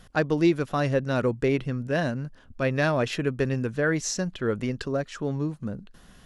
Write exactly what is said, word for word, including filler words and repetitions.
I believe if I had not obeyed him then, by now I should have been in the very center of the intellectual movement.